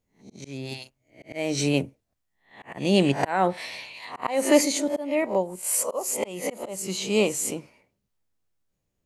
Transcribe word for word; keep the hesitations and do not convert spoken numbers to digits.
de, de anime e tal. Aí eu fui assistir o Thunderbolts. Gostei. Você foi assistir esse?